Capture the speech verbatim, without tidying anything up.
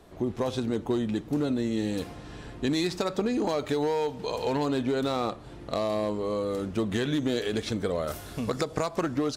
कोई प्रोसेस में कोई लिखूना नहीं है, यानी इस तरह तो नहीं हुआ कि वो उन्होंने जो है ना जो गैली में इलेक्शन करवाया, मतलब प्रॉपर जो